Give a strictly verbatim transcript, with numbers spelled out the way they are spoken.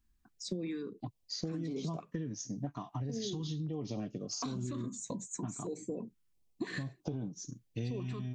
そういう感じでした。そういう決まってるんですね。なんかあれです、うん、精進料理じゃないけどそういうそうそうそうそう決まってるんですね。えー、そうちょっ